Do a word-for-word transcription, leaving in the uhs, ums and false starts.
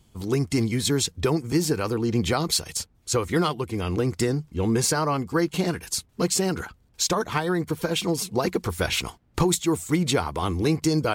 LinkedIn users don't visit other leading job sites. So if you're not looking on LinkedIn, you'll miss out on great candidates like Sandra. Start hiring professionals like a professional. Post your free job on linkedin dot